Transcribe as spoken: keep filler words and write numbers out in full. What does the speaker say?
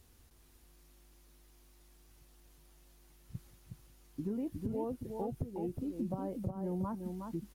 The lift was operated by pneumatic system.